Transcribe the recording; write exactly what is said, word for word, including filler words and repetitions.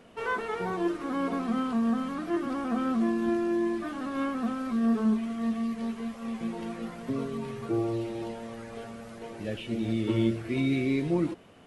لا شريك في ملك